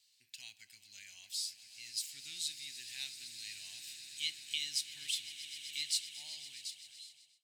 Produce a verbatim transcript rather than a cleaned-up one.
topic of layoffs is, for those of you that have been laid off, it is personal. It's always personal.